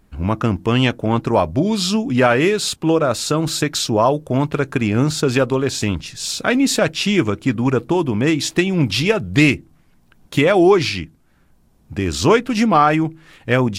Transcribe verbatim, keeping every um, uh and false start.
uma campanha contra o abuso e a exploração sexual contra crianças e adolescentes. A iniciativa, que dura todo o mês, tem um dia D, que é hoje. dezoito de maio é o